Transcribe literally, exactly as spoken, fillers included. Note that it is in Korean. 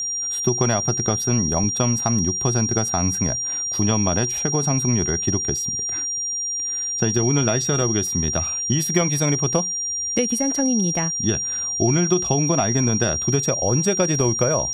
수도권의 아파트값은 영 점 삼육 퍼센트가 상승해 구 년 만에 최고 상승률을 기록했습니다. 자, 이제 오늘 날씨 알아보겠습니다. 이수경 기상 리포터. 네, 기상청입니다. 예, 오늘도 더운 건 알겠는데 도대체 언제까지 더울까요?